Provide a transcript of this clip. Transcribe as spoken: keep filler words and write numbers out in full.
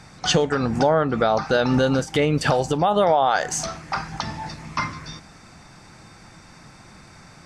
children have learned about them, then this game tells them otherwise.